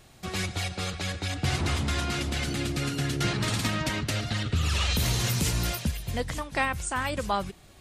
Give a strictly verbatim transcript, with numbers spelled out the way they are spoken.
នៅក្នុងការផ្សាយរបស់